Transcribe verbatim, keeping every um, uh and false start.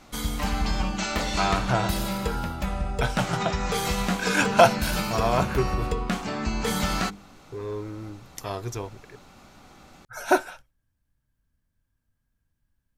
아하. 아, 그렇구나. 음, 아, 그죠.